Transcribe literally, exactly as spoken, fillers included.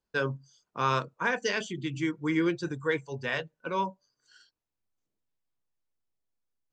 them. Uh, I have to ask you, did you were you into the Grateful Dead at all?